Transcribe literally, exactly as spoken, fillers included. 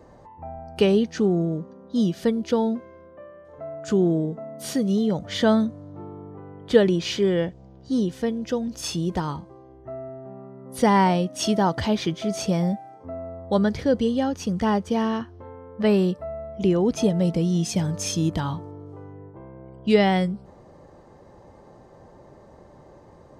给主一分钟，主赐你永生。这里是一分钟祈祷。在祈祷开始之前，我们特别邀请大家为刘姐妹的意向祈祷。愿